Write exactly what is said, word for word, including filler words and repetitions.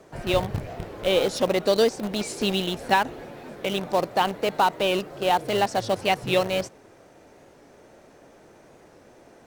Eh, sobre todo es visibilizar el importante papel que hacen las asociaciones